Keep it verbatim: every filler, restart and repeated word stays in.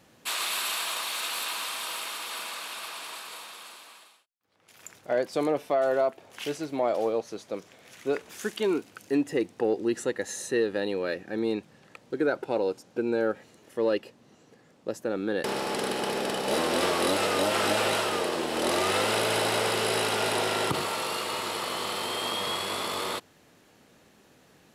Alright, so I'm going to fire it up. This is my oil system. The freaking intake bolt leaks like a sieve anyway. I mean, look at that puddle. It's been there for like less than a minute.